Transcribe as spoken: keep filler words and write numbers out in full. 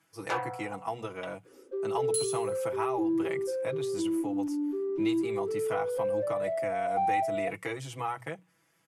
Dat het elke keer een, andere, een ander persoonlijk verhaal brengt. Hè? Dus het is bijvoorbeeld niet iemand die vraagt van hoe kan ik uh, beter leren keuzes maken.